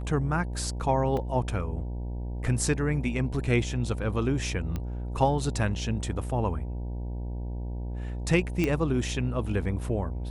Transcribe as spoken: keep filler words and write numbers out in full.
Doctor Max Carl Otto, considering the implications of evolution, calls attention to the following. Take the evolution of living forms.